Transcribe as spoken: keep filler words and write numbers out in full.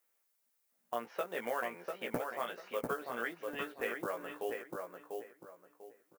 On Sunday mornings, he puts on his slippers and reads the newspaper on the cold.